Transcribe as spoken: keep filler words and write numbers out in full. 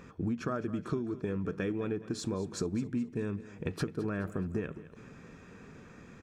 We tried to be cool with them, but they wanted the smoke, so we beat them and took the land from them.